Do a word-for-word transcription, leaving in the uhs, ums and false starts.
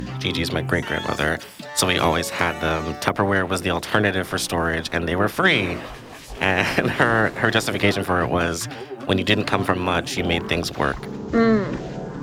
Gigi's my great-grandmother, so we always had them. Tupperware was the alternative for storage, and they were free. And her, her justification for it was, when you didn't come from much, you made things work. Mm.